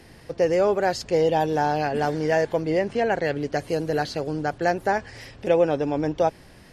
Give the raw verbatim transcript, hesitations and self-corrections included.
de obras que eran la, la unidad de convivencia, la rehabilitación de la segunda planta, pero bueno, de momento